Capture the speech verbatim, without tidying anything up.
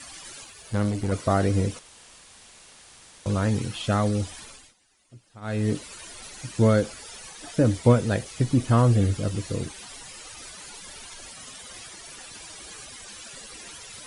Time to get up out of here. I need a shower. I'm tired. But I said but like fifty times in this episode.